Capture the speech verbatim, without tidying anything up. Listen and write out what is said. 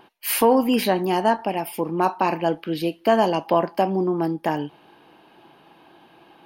Fou dissenyada per a formar part del projecte de la Porta Monumental.